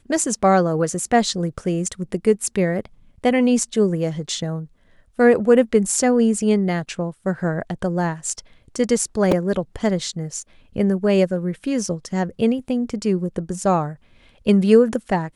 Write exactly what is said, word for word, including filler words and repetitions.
Missus Barlow was especially pleased with the good spirit that her niece Julia had shown, for it would have been so easy and natural for her at the last to display a little pettishness in the way of a refusal to have anything to do with the bazaar, in view of the fact